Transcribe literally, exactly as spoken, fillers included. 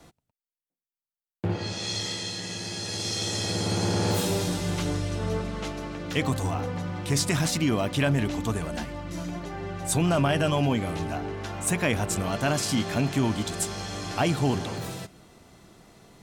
エコとは決して走りを諦めることではない。そんな前田の思いが生んだ世界初の新しい環境技術アイホールド。